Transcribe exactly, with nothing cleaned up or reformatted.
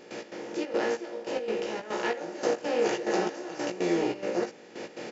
Yeah, but I said okay, you cannot. I don't say okay, you cannot. I'm asking you.